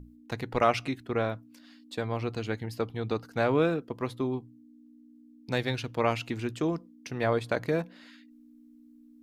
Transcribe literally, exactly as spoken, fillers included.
takie porażki, które cię może też w jakimś stopniu dotknęły? Po prostu największe porażki w życiu? Czy miałeś takie?